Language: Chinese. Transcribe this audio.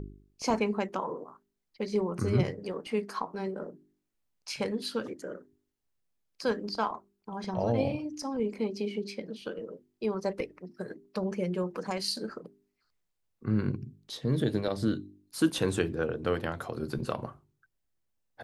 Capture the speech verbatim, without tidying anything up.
夏天快到了嘛，尤其我之嗯哼，前有去考那个潜水的证照，然后想说，哦，诶，终于可以继续潜水了，因为我在北部，可能冬天就不太适合。嗯，潜水证照是是潜水的人都一定要考这个证照吗？